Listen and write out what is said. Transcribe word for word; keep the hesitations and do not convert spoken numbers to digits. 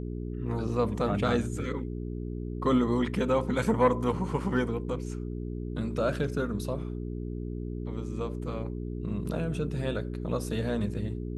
بالظبط، انا مش عايز. كله بيقول كده وفي الاخر برضه بيضغط نفسه. انت اخر ترم صح؟ بالظبط اه. مم، لا مش هديها لك خلاص، هي هانت اهي.